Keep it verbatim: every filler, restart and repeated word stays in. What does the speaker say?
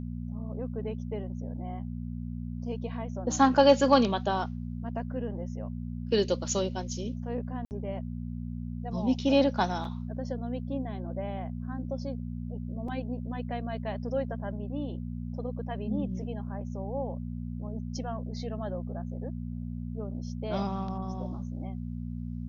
そう、よくできてるんですよね。定期配送なんで。さんかげつごにまた、また来るんですよ。来るとかそういう感じ？そういう感じで。でも飲み切れるかな？私は飲み切んないので、半年、毎, 毎回毎回届いたたびに、届くたびに次の配送を、もう一番後ろまで遅らせるようにして、してますね。